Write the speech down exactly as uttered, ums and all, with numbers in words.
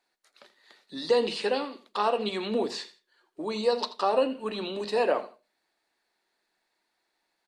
Llan kra qqaren yemmut, wiyaḍ qqaren ur yemmut ara.